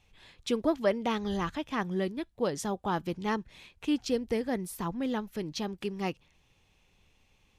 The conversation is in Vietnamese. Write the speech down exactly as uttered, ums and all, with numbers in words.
Trung Quốc vẫn đang là khách hàng lớn nhất của rau quả Việt Nam khi chiếm tới gần sáu mươi lăm phần trăm kim ngạch.